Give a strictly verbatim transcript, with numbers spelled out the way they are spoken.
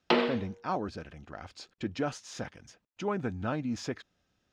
spending hours editing drafts to just seconds. Join the ninety-six